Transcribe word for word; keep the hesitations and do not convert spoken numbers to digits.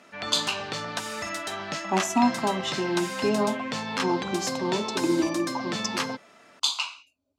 Pasaka husherehekewa na Wakristo wote duniani kote.